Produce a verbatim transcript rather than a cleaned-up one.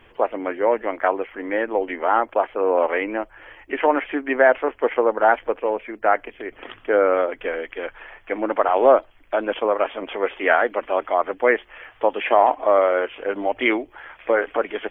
plaça Major, Joan Carles primer, l'Olivar, plaça de la Reina, i són estils diversos per celebrar el patró de la ciutat que, que, que, que, que amb una paraula han de celebrar Sant Sebastià, i per tal cosa, pues, tot això eh, és el motiu per, perquè la